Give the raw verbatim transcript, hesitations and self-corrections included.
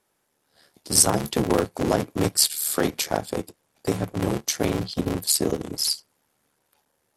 Designed to work light mixed freight traffic, they have no train heating facilities.